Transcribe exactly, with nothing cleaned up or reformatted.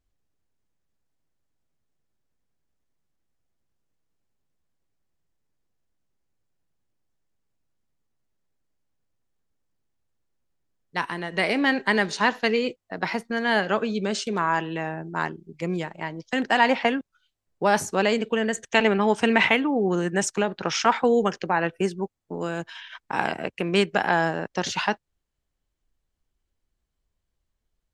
لا، انا دائما انا مش عارفه ليه بحس ان انا رايي ماشي مع ال- مع الجميع. يعني الفيلم اتقال عليه حلو، وأس ولا ان كل الناس بتتكلم ان هو فيلم حلو، والناس كلها بترشحه ومكتوب على الفيسبوك، وكميه بقى ترشيحات.